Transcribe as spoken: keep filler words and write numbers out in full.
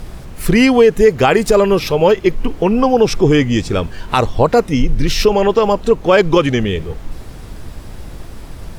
ফ্রিওয়েতে গাড়ি চালানোর সময় একটু অন্যমনস্ক হয়ে গিয়েছিলাম আর হঠাৎই দৃশ্যমানতা মাত্র কয়েক গজ নেমে এলো।